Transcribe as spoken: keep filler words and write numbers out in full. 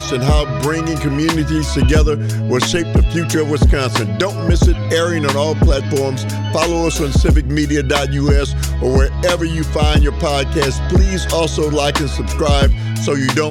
and how bringing communities together will shape the future of Wisconsin. Don't miss it, airing on all platforms. Follow us on civic media dot U S or wherever you find your podcast. Please also like and subscribe so you don't